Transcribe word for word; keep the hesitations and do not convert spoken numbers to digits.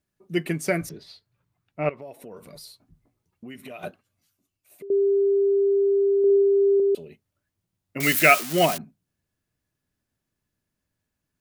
the consensus out of all four of us, we've got and we've got one